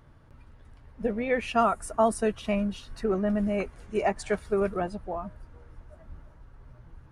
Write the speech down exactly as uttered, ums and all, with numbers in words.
The rear shocks also changed to eliminate the extra fluid reservoir.